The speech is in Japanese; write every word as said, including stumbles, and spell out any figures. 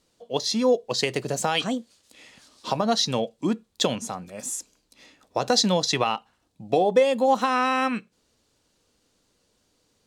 推しを教えてください。はい、浜田市のうっちょんさんです。私の推しはボベご飯。